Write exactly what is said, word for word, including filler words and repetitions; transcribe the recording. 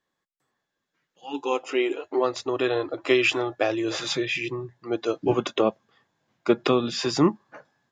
Paul Gottfried once noted an occasional paleo association with over-the-top Catholicism.